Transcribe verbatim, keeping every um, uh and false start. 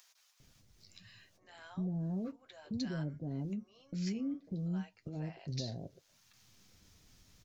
Now, coulda done mean thing like that.